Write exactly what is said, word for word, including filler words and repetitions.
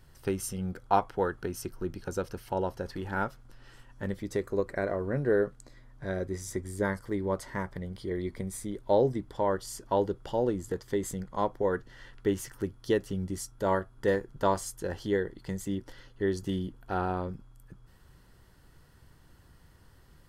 facing upward basically because of the fall off that we have. And if you take a look at our render, uh, this is exactly what's happening here. You can see all the parts, all the polys that facing upward basically getting this dark dust uh, here. You can see here's the uh,